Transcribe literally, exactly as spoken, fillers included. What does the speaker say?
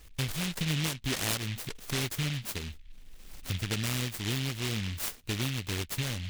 So how can we not be adding to, for eternity? And to the marriage ring of rings, the ring of the return,